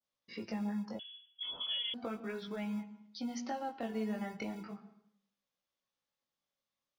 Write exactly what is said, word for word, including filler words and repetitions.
específicamente por Bruce Wayne, quien estaba perdido en el tiempo.